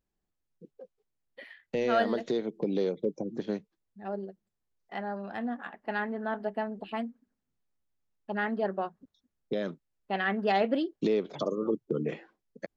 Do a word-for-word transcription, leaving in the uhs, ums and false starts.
ايه هقول عملت لك ايه في الكلية؟ وصلت لحد فين؟ هقول لك انا انا كان عندي النهارده كام امتحان؟ كان عندي اربعه. كام؟ كان عندي عبري. ليه بتحرروا ولا ايه؟